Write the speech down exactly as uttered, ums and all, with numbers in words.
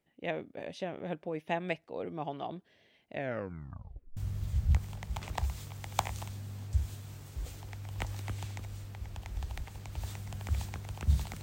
Jag höll på i fem veckor med honom. Um.